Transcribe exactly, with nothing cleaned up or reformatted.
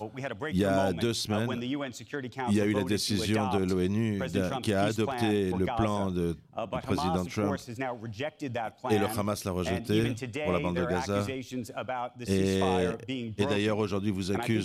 Il y a deux semaines, il y a eu la décision de l'ONU qui a adopté le plan de, du président Trump et le Hamas l'a rejeté pour la bande de Gaza. Et, et d'ailleurs, aujourd'hui, vous accuse